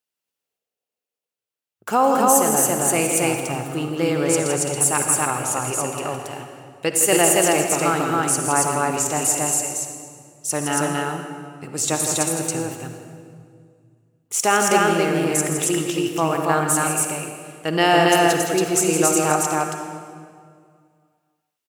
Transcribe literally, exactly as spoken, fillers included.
Cole and Scylla saved her Queen Lyra's attempted sacrifice at the altar, but Scylla stayed behind, surviving Eurystheus. So now, it was just the two of them. Standing in Lyra's completely foreign landscape, the nerves that had previously lost out